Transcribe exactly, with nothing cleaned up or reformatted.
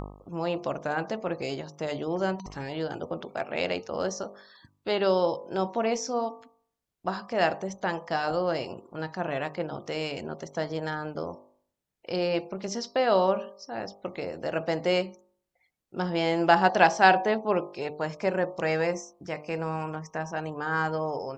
muy importante porque ellos te ayudan, te están ayudando con tu carrera y todo eso, pero no por eso vas a quedarte estancado en una carrera que no te, no te está llenando, eh, porque eso es peor, ¿sabes? Porque de repente más bien vas a atrasarte porque puedes que repruebes ya que no, no estás animado o